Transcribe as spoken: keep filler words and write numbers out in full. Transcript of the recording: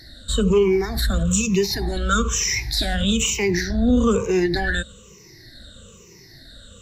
seconde main, enfin dit de seconde main, qui arrivent chaque jour euh, dans le